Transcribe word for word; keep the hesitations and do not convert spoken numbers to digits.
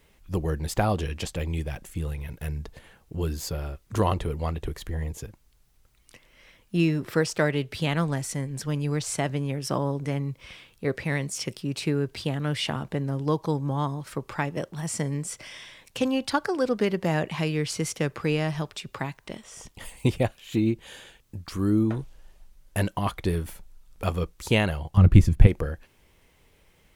the word nostalgia. Just I knew that feeling and, and was uh, drawn to it, wanted to experience it. You first started piano lessons when you were seven years old, and your parents took you to a piano shop in the local mall for private lessons. Can you talk a little bit about how your sister Priya helped you practice? Yeah, she drew an octave of a piano on a piece of paper.